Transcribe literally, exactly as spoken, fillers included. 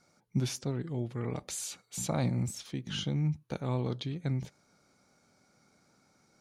The story overlaps science fiction, theology, and